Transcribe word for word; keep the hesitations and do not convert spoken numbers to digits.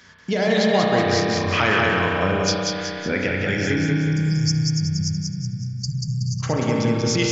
Yeah, I just want rates higher than it was. Again, again, twenty games into the season.